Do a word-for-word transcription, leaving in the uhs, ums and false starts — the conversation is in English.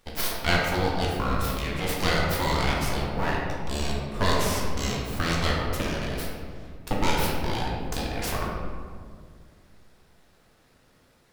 Absolutely first, you just have five, so right, cross, friend opportunity to basically offer.